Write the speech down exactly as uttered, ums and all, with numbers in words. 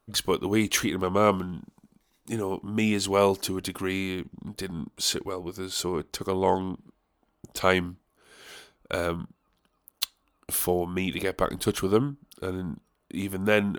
but the way he treated my mum and, you know, me as well to a degree didn't sit well with us. So it took a long time um, for me to get back in touch with him. And even then,